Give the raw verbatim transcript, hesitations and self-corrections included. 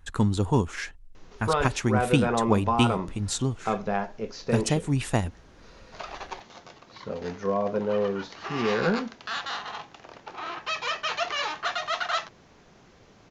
comes a hush, as pattering feet wade deep in slush, of that extension. That every Feb. So we'll draw the nose here.